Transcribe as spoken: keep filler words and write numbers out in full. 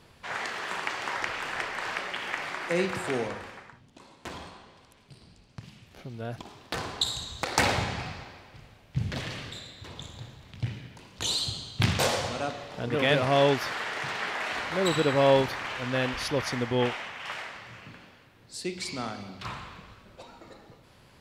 eight four. From there. And a again, bit of hold, a little bit of hold, and then slotting the ball. six nine.